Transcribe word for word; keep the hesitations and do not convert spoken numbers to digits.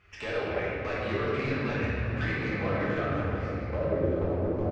Getaway, like European linen, premium leather jumper.